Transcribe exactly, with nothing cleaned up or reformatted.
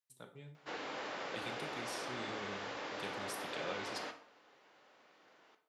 también. Hay gente que es eh, diagnosticada a veces